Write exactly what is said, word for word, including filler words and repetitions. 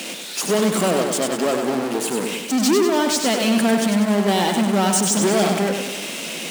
twenty call-ups on a driver going into three. Did you watch that in-car camera that I think Ross or something? Yeah.